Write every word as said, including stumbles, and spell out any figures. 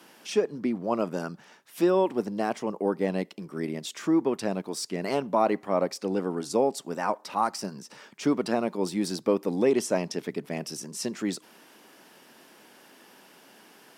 shouldn't be one of them. Filled with natural and organic ingredients, True Botanicals skin and body products deliver results without toxins. True Botanicals uses both the latest scientific advances in centuries